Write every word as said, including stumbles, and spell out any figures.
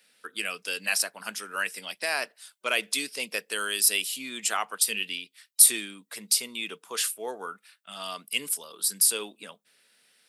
you know, the NASDAQ one hundred or anything like that. But I do think that there is a huge opportunity to continue to push forward um, inflows. And so, you know,